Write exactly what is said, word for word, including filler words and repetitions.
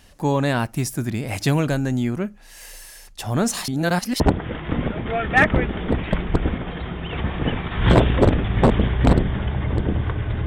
권의 아티스트들이 애정을 갖는 이유를 저는 사실 이 나라 사실